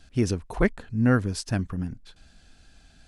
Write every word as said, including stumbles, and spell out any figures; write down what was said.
He is of quick, nervous temperament.